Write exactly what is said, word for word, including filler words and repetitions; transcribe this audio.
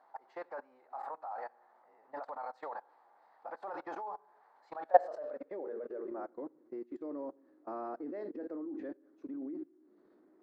e cerca di affrontare eh, nella sua narrazione. La persona di Gesù si manifesta sempre di più nel Vangelo di Marco, e ci sono uh, i veli gettano luce su di lui,